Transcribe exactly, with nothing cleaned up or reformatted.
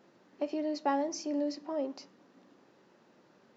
If you lose balance, you lose a point.